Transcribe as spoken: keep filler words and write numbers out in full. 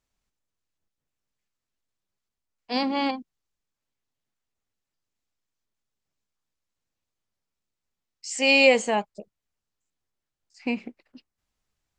Ujú. Sí, exacto.